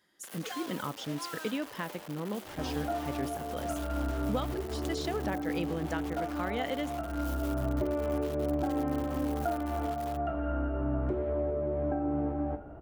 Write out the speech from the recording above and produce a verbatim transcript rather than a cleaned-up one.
and treatment options for idiopathic normal pressure hydrocephalus. Welcome to the show, Doctor Abel and Doctor Beccaria. It is